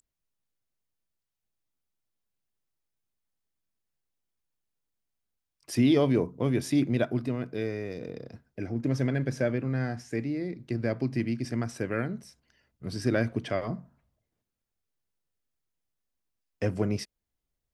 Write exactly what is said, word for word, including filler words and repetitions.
Sí, obvio, obvio, sí. Mira, última, eh, en las últimas semanas empecé a ver una serie que es de Apple T V que se llama Severance. No sé si la has escuchado. Es buenísima.